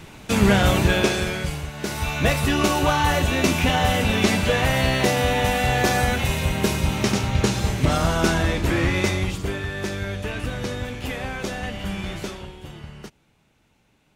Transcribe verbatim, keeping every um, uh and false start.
Around her, next to a wise and kindly bear. My beige bear doesn't care that he's old.